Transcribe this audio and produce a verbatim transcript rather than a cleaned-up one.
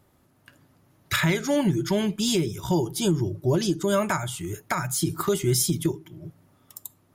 台中女中毕业以后进入国立中央大学大气科学系就读。